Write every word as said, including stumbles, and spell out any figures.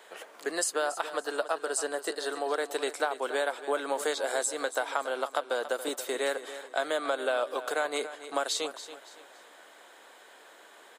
بالنسبة أحمد لأبرز النتائج المباريات اللي تلعبوا البارح والمفاجأة هزيمة حامل اللقب دافيد فيرير أمام الأوكراني مارشينكو.